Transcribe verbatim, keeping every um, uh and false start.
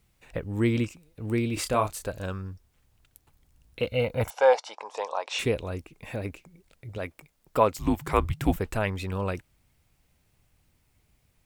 it really, really starts to um. It, it, at first, you can think like shit, like like like God's love can't be tough at times, you know, like.